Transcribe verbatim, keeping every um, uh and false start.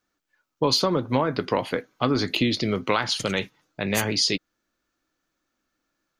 While some admired the prophet, others accused him of blasphemy, and now he seeks